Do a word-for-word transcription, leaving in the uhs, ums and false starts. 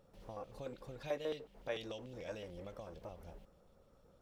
อ๋อคนคนไข้ได้ไปล้มหรืออะไรอย่างนี้มาก่อนหรือเปล่าครับ